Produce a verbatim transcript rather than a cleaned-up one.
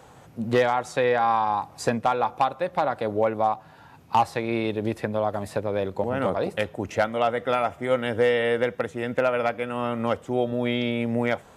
llegarse a sentar las partes para que vuelva a seguir vistiendo la camiseta del conjunto bueno, cadista. Escuchando las declaraciones de, del presidente, la verdad que no, no estuvo muy, muy